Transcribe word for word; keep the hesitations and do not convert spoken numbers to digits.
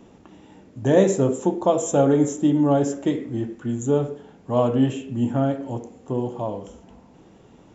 there is a food court selling steamed rice cake with preserved radish behind Otto's house